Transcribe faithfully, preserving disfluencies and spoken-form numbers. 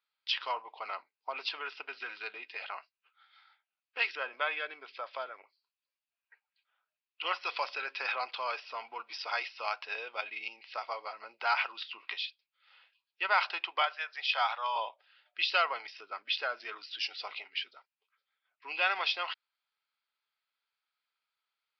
چیکار بکنم، حالا چه برسه به زلزله تهران. بگذاریم برگردیم به سفرمون. درست فاصله تهران تا استانبول بیست و هشت ساعته، ولی این سفر بر من ده روز طول کشید. یه وقتایی تو بعضی از این شهرها بیشتر وای میستادم، بیشتر از یه روز توشون ساکن میشدم. روندن ماشینم